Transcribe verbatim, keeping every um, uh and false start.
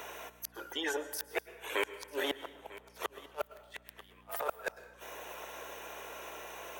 Zu diesem Zweck müssen wir uns wieder die